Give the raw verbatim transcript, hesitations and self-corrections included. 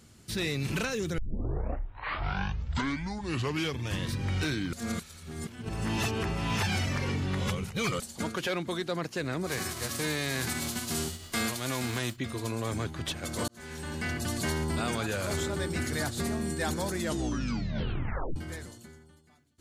En Radio Tra... De lunes a viernes. El... Vamos a escuchar un poquito a Marchena, hombre, que hace por lo menos un mes y pico que no lo hemos escuchado. Vamos ya. Cosa de mi creación de amor y amor.